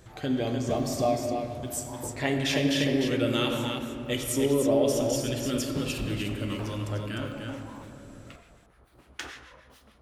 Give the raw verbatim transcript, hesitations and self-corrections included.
Können wir am Samstag jetzt kein Geschenk schenken, wo wir danach echt so raus sind, dass wir nicht mehr ins Fitnessstudio gehen können am Sonntag, gell?